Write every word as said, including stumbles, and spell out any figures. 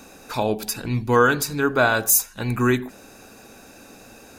coped and burnt in their beds, and Greek